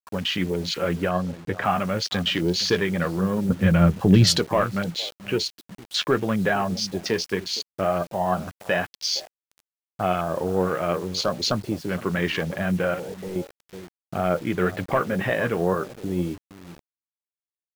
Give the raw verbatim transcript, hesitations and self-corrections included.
when she was a young economist and she was sitting in a room in a police department, just scribbling down statistics uh, on thefts uh, or uh, some some piece of information, and uh, a, uh, either a department head or the